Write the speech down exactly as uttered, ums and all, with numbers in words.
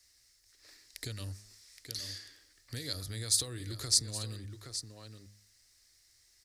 Genau, genau. Mega, mega Story. Mega, Lukas neun und Lukas neun und